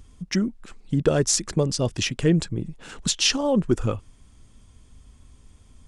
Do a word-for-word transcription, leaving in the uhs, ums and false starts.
Duke, he died six months after she came to me, was charmed with her.